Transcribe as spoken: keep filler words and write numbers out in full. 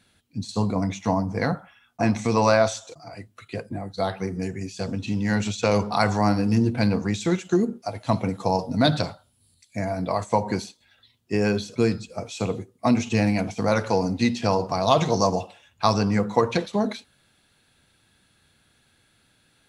and still going strong there. And for the last, I forget now exactly, maybe seventeen years or so, I've run an independent research group at a company called Numenta. And our focus is really uh, sort of understanding at a theoretical and detailed biological level how the neocortex works.